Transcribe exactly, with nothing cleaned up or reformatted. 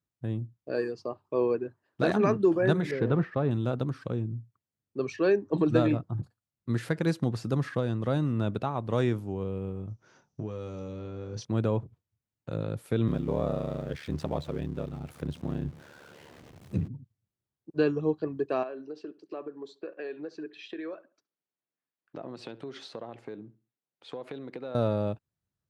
أيوه. أيوه صح، هو ده. أنت لأ يا عارف إن عم، عنده ده باين مش ده مش Ryan، لأ ده مش Ryan. ده مش Ryan، أُمّال ده لا، مين؟ لأ، مش فاكر اسمه، بس ده مش Ryan. Ryan بتاع Drive و و اسمه إيه ده أهو، آآ فيلم اللي هو عشرين سبعة وسبعين ده، والّا عارف كان اسمه إيه. ده اللي هو كان بتاع الناس اللي بتطلع بالمست الناس اللي بتشتري وقت؟ لأ ما سمعتوش الصراحة الفيلم، بس هو فيلم كده